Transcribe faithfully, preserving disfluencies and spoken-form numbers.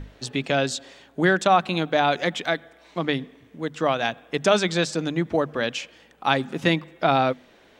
is because we're talking about, I, let me withdraw that. It does exist in the Newport Bridge. I think uh,